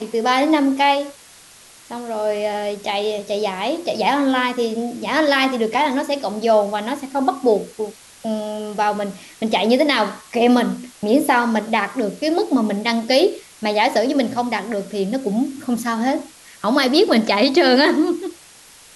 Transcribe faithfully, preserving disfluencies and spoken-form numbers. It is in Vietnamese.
từ ba đến năm cây. Xong rồi chạy chạy giải chạy giải online thì giải online thì được cái là nó sẽ cộng dồn và nó sẽ không bắt buộc vào mình mình chạy như thế nào kệ mình, miễn sao mình đạt được cái mức mà mình đăng ký. Mà giả sử như mình không đạt được thì nó cũng không sao hết, không ai biết mình chạy hết trơn á.